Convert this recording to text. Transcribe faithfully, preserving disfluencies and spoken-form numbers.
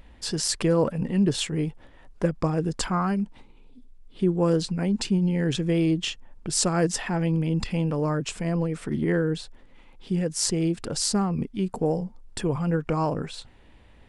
It's his skill and industry that by the time he was nineteen years of age, besides having maintained a large family for years, he had saved a sum equal to one hundred dollars.